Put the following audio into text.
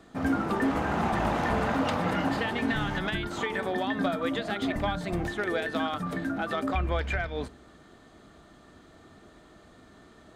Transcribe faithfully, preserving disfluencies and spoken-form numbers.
Standing now on the main street of Ovambo. We're just actually passing through as our as our convoy travels.